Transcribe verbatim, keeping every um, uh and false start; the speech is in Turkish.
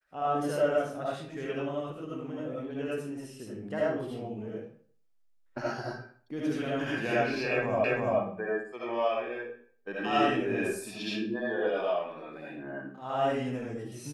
Aa mesela ben aşkım şu elemanı hatırladın mı? Önceden seni istedim. Gel bakayım oğlum diyor. Götüreceğim Yani gideceğim. şey var, şey var. Deftervari ve bir Aynen e, öyle. siciline göre davranırdın yani. Aynen öyle.